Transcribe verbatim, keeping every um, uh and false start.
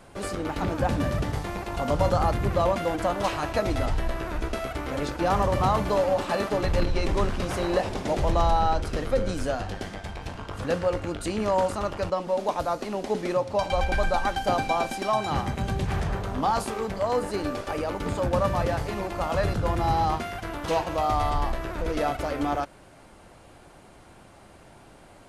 مسلم محمد أحمد qodobada aad ku daawan doontaan waxa kamid ah Cristiano Ronaldo oo xalito la dhaliyay goolkiisa lix boqolaad xirfadiisa Philippe Coutinho sanadka dambe ugu xadaad inuu ku biiro kooxda kubadda cagta Barcelona Mesut Ozil ayaa lagu soo waramaya inuu ka haleeli doono kooxda ciyaarta Imaaraat